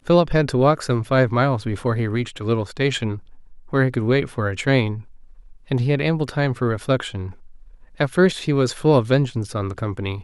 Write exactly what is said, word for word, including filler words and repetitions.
Philip had to walk some five miles before he reached a little station where he could wait for a train, and he had ample time for reflection. At first he was full of vengeance on the company.